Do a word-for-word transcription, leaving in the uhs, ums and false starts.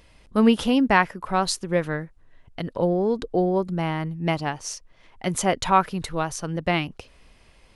When we came back across the river, an old, old man met us and sat talking to us on the bank.